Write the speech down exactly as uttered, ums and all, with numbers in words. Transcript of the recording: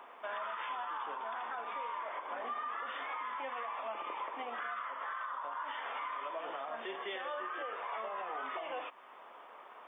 来了，然后还有这个，哎，接不了了，那个。好的，我来帮忙，谢谢，谢谢。然后这个，这个。